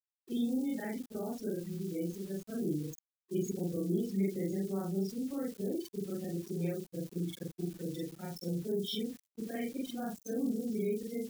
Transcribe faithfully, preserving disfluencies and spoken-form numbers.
e unidade próxima das vivências das famílias. Esse compromisso representa um avanço importante para o fortalecimento das políticas públicas de educação infantil e para a efetivação dos direitos